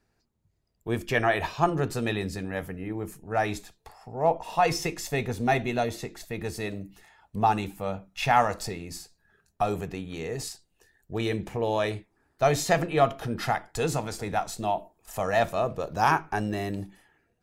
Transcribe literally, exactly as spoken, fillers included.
We've generated hundreds of millions in revenue. We've raised pro high six figures, maybe low six figures in money for charities over the years. We employ those seventy odd contractors. Obviously that's not forever, but that, and then